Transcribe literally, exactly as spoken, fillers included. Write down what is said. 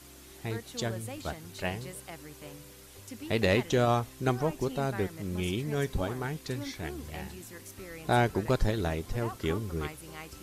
hai chân và trán. Hãy để cho năm vóc của ta được nghỉ ngơi thoải mái trên sàn nhà. Ta cũng có thể lạy theo kiểu người